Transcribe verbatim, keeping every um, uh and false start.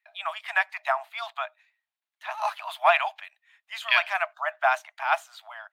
you know, he connected downfield, but Tyler Lockett was wide open. These were yeah. like kind of breadbasket passes where